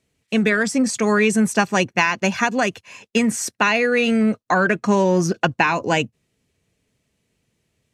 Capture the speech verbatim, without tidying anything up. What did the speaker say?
embarrassing stories and stuff like that. They had like inspiring articles about like